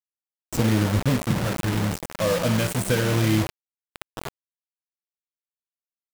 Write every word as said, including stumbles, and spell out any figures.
so many of the cartoons are unnecessarily